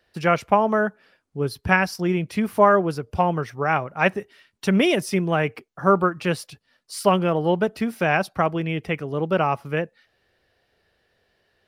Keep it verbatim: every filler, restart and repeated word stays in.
to Josh Palmer? Was pass leading too far? Was it Palmer's route? I think to me, it seemed like Herbert just slung it a little bit too fast. Probably need to take a little bit off of it.